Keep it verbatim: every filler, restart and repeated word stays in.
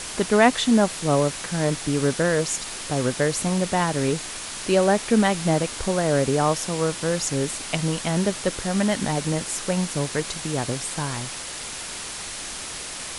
the direction of flow of current be reversed by reversing the battery, the electromagnetic polarity also reverses and the end of the permanent magnet swings over to the other side.